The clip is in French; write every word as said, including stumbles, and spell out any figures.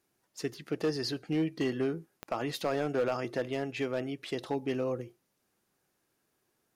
Cette hypothèse est soutenue dès le par l'historien de l'art italien Giovanni Pietro Bellori.